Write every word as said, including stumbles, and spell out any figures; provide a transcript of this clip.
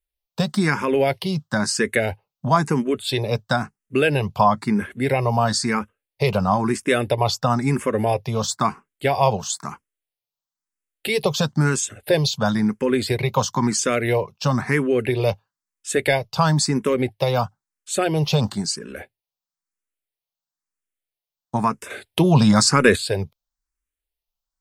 Tekijä haluaa kiittää sekä Wytham Woodsin että Blenheim Parkin viranomaisia heidän aulisti antamastaan informaatiosta ja avusta. Kiitokset myös Thames Valleyn poliisin rikoskomissaario John Haywardille sekä Timesin toimittaja Simon Jenkinsille. Ovat Tuuli ja Sade sen